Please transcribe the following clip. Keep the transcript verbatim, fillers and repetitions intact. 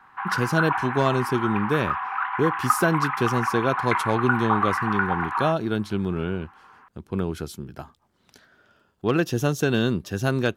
재산에 부과하는 세금인데 왜 비싼 집 재산세가 더 적은 경우가 생긴 겁니까? 이런 질문을 보내오셨습니다. 원래 재산세는 재산 가치